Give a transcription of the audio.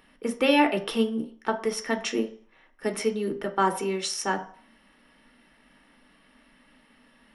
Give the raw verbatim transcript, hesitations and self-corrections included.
"Is there a king of this country?" continued the vizier's son.